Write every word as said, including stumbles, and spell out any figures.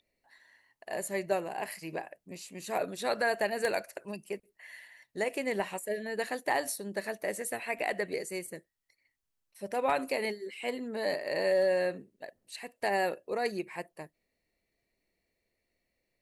آه، صيدلة اخري بقى، مش مش ه- مش هقدر اتنازل اكتر من كده. لكن اللي حصل ان انا دخلت ألسن، دخلت اساسا حاجة ادبي اساسا. فطبعا كان الحلم آه، مش حتى قريب حتى.